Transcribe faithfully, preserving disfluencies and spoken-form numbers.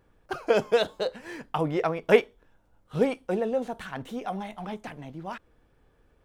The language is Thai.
เอางี้เอางี้เฮ้ยเฮ้ยเอ้ยแล้วเรื่องสถานที่เอาไงเอาไงจัดไหนดีวะ